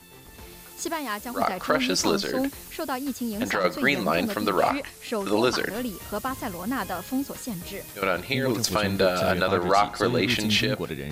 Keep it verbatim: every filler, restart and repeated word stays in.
西班牙将会在周一放松受到疫情影响最严重的地区，首都马德里和巴塞罗那的封锁限制。Note on here, let's find uh, another rock relationship.